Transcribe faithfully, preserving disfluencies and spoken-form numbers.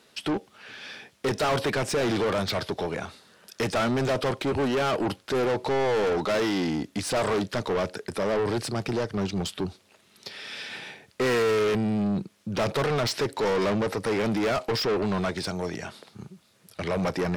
eta hortik atzea Ilgoran sartuko gea. Eta hemen datorkigu ja urteroko gai izarroitako bat, eta da urritz makilak noiz moztu. En, datorren asteko laun bat eta igandia oso egun onak izango dira. Laun batian